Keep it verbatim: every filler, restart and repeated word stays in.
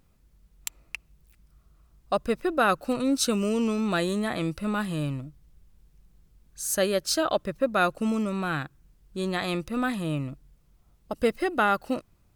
Ɔpepa baako nkyɛmu num ma yenya mpem ahannu. Sɛ yɛkyɛ ɔpepa baako mu num a, yenya mpem ahannu. Ɔpepa baako